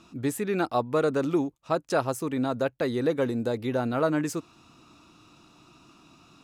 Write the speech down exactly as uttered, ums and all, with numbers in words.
ಬಿಸಿಲಿನ ಅಬ್ಬರದಲ್ಲೂ ಹಚ್ಚ ಹಸುರಿನ ದಟ್ಟ ಎಲೆಗಳಿಂದ ಗಿಡ ನಳನಳಿಸುತ್ತಿತ್ತು.